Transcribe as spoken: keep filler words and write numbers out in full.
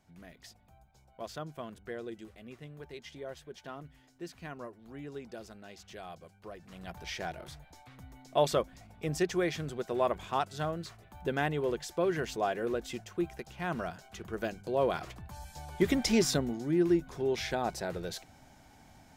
mix. While some phones barely do anything with H D R switched on, this camera really does a nice job of brightening up the shadows. Also, in situations with a lot of hot zones, the manual exposure slider lets you tweak the camera to prevent blowout. You can tease some really cool shots out of this.